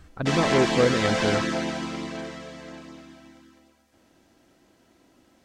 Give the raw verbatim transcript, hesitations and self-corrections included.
I did not wait for an answer.